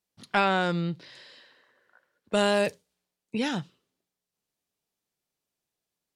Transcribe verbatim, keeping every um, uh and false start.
Um, but yeah.